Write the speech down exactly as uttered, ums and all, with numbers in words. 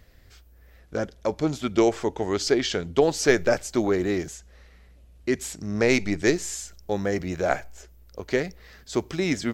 that opens the door for conversation. Don't say that's the way it is. It's maybe this or maybe that. Okay? So please